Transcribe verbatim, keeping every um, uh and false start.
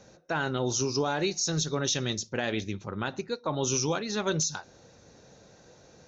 tant els usuaris sense coneixements previs d'informàtica com els usuaris avançats.